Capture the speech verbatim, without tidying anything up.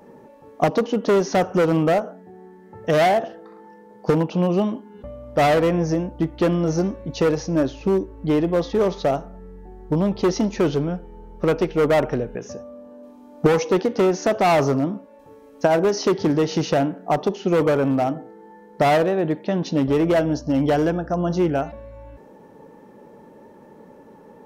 Atık su tesisatlarında eğer konutunuzun, dairenizin, dükkanınızın içerisine su geri basıyorsa bunun kesin çözümü pratik rögar klepesi. Boştaki tesisat ağzının serbest şekilde şişen atık su rögarından daire ve dükkan içine geri gelmesini engellemek amacıyla